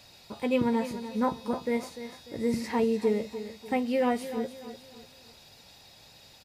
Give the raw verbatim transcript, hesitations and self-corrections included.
Anyone else has not got this, but this is how you do it. Thank you guys for